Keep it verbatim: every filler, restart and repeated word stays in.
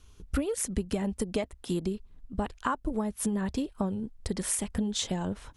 Prince began to get giddy, but up went Snotty on to the second shelf.